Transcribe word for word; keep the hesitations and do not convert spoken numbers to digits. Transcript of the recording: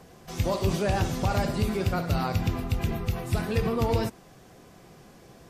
Вот уже пара диких атак захлебнулась.